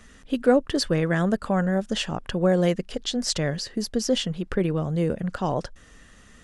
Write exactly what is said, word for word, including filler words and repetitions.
He groped his way round the corner of the shop to where lay the kitchen stairs, whose position he pretty well knew, and called.